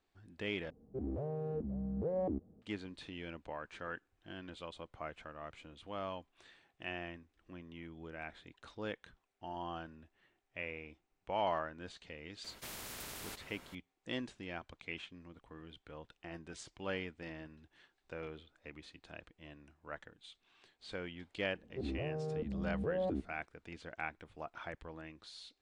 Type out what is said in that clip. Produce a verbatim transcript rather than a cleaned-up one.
data, gives them to you in a bar chart, and there's also a pie chart option as well. And when you would actually click on a bar, in this case, it will take you into the application where the query was built and display then those A B C type in records. So you get a chance to leverage the fact that these are active hyperlinks